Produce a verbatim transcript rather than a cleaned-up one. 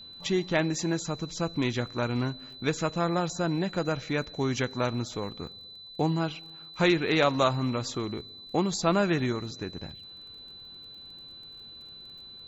Şeyi kendisine satıp satmayacaklarını ve satarlarsa ne kadar fiyat koyacaklarını sordu. Onlar, hayır ey Allah'ın Resulü, onu sana veriyoruz dediler.